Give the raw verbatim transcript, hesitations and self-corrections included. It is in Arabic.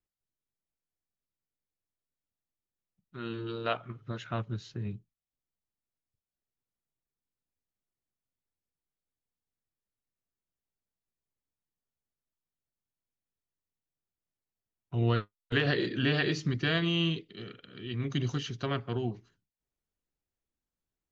لا، مفيهاش حرف السين. هو ليها ليها اسم تاني، آه، ممكن يخش في ثمان حروف.